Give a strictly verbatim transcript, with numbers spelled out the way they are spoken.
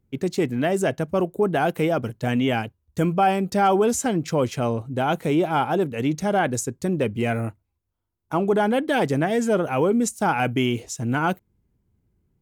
ita ce jana'iza ta farko da aka yi a Birtaniya tun bayan ta Winston Churchill da aka yi a alif ɗari tara da sittin da biyar. An gudanar da jana'izar a Westminster Abbey sannan aka